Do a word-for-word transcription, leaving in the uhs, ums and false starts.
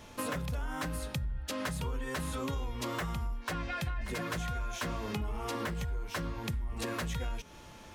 Танцы сводит с ума. Девочка шаурма, девочка